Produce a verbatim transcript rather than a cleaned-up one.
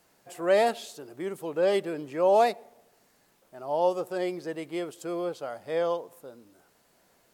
It's rest and a beautiful day to enjoy, and all the things that He gives to us, our health and